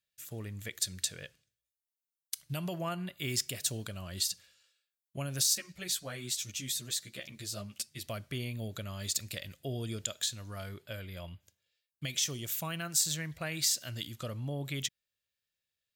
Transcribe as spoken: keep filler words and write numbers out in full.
falling victim to it. Number one is get organised. One of the simplest ways to reduce the risk of getting gazumped is by being organised and getting all your ducks in a row early on. Make sure your finances are in place and that you've got a mortgage